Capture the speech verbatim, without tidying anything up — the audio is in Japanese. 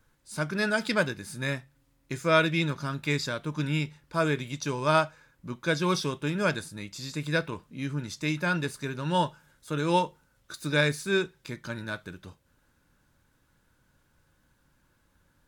昨年の秋までですね、エフアールビー の関係者、特にパウエル議長は物価上昇というのはですね、一時的だというふうにしていたんですけれども、それを覆す結果になっていると。